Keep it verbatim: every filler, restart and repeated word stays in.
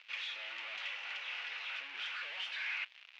So, uh, fingers crossed.